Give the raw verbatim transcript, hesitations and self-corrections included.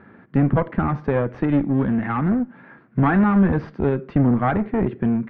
dem Podcast der C D U in Herne. Mein Name ist äh, Timon Radeke, ich bin